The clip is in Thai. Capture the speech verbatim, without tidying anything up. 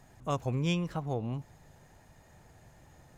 เออผมยิงครับผม